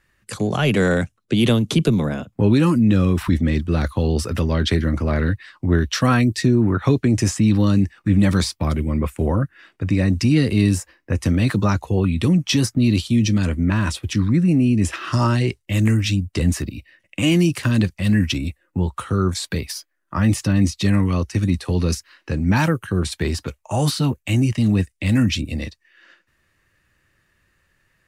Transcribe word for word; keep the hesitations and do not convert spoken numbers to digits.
Collider, but you don't keep them around. Well, we don't know if we've made black holes at the Large Hadron Collider. We're trying to. We're hoping to see one. We've never spotted one before. But the idea is that to make a black hole, you don't just need a huge amount of mass. What you really need is high energy density. Any kind of energy will curve space. Einstein's general relativity told us that matter curves space, but also anything with energy in it.